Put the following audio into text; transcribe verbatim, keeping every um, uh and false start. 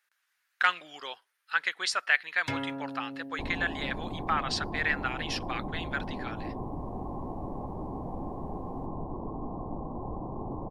Canguro. Anche questa tecnica è molto importante poiché l'allievo impara a sapere andare in subacquea in verticale.